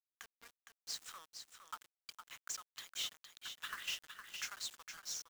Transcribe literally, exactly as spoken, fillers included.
Farms, farms, farm, exaltation, passion, trustful, trustful.